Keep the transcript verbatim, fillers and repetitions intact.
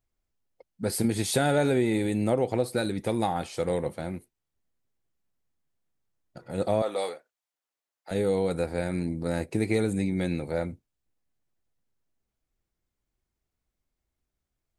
بس مش الشمع بقى اللي بي- النار وخلاص، لا اللي بيطلع على الشرارة، فاهم؟ اه لا. ايوه هو ده، فاهم؟ كده كده لازم نجيب منه، فاهم؟